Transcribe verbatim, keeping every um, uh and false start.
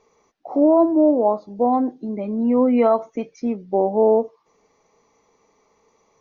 Cuomo was born in the New York City borough.